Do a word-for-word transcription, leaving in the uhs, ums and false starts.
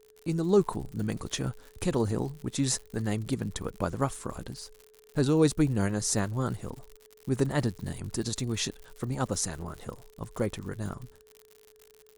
In the local nomenclature, Kettle Hill, which is the name given to it by the Rough Riders, has always been known as San Juan Hill, with an added name to distinguish it from the other San Juan Hill, of greater renown.